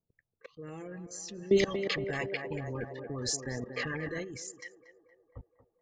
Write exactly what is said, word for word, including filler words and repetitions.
Clarence's real comeback in what was then Canada East.